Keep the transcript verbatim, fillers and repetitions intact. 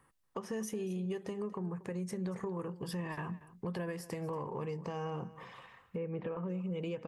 O sea, sí, yo tengo como experiencia en dos rubros, o sea, otra vez tengo orientada eh, mi trabajo de ingeniería